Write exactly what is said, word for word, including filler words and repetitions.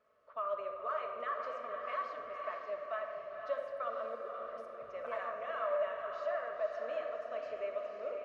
quality of life, not just from a fashion perspective, but just from a movement perspective. Yeah. I don't know that for sure, but to me it looks like she's able to move.